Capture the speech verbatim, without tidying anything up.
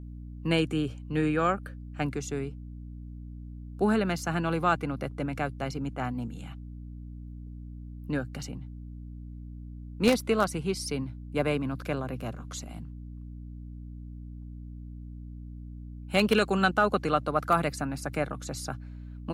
Neiti New York, hän kysyi. Puhelimessa hän oli vaatinut, ettemme käyttäisi mitään nimiä. Nyökkäsin. Mies tilasi hissin ja vei minut kellarikerrokseen. Henkilökunnan taukotilat ovat kahdeksannessa kerroksessa,